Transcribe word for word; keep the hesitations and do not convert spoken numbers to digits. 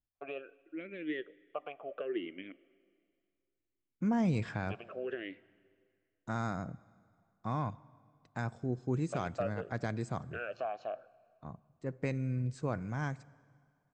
เรียนแล้วเรียนเรียนมันเป็นครูเกาหลีไหมครับไม่ครับหรือเป็นครูไทยอ่าอ๋ออ่าครูครูที่หสอนใช่ไหมคมายถึงตอนเรียนรับอาจารย์ที่สอนอ่าใช่ใช่ อ๋อจะเป็นส่วนมาก